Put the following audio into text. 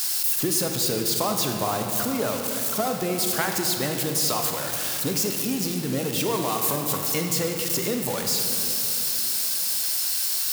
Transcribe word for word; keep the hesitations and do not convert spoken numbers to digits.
This episode is sponsored by Clio, cloud-based practice management software. Makes it easy to manage your law firm from intake to invoice.